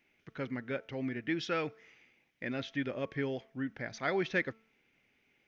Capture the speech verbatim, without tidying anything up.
because my gut told me to do so. And let's do the uphill root pass. I always take a